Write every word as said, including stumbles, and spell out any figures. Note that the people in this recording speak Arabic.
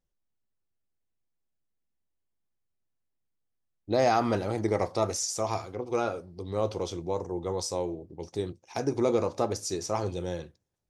لا يا عم، الاماكن دي جربتها، بس الصراحه جربت كلها، دمياط وراس البر وجمصه وبلطيم، الحاجات دي كلها جربتها، بس صراحه من زمان.